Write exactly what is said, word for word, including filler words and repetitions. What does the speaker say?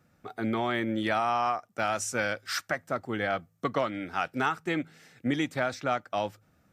neuen Jahr, das äh, spektakulär begonnen hat. Nach dem Militärschlag auf